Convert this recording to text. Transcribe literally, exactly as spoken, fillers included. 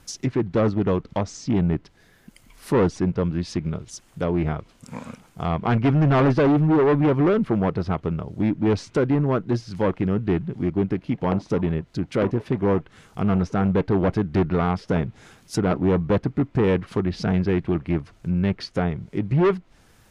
if it does without us seeing it first in terms of signals that we have. Right. Um, and given the knowledge that even we, we have learned from what has happened now, we, we are studying what this volcano did. We're going to keep on studying it to try to figure out and understand better what it did last time, so that we are better prepared for the signs that it will give next time. It behaved